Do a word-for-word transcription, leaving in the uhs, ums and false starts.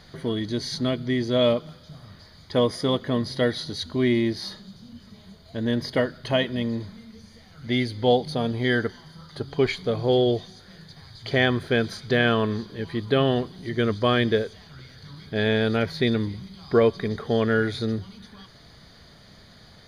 You just snug these up till silicone starts to squeeze, and then start tightening these bolts on here to, to push the whole cam fence down. If you don't, you're going to bind it, and I've seen them broke in corners, and